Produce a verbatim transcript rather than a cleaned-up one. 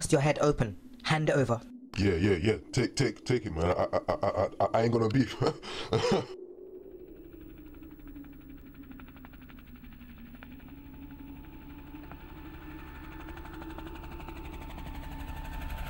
your head open. Hand it over. Yeah, yeah, yeah. Take, take, take it, man. I, I, I, I, I ain't gonna beef.